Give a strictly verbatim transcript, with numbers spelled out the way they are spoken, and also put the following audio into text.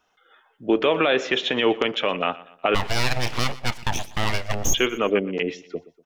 Budowla jest jeszcze nieukończona, ale czy w nowym miejscu.